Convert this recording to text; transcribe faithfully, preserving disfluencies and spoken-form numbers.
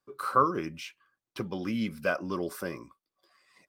courage to believe that little thing.